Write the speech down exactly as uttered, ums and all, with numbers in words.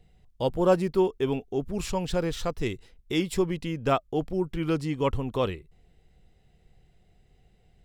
অপরাজিত এবং অপুর সংসারের সাথে এই ছবিটি দ্য অপু ট্রিলজি গঠন করে।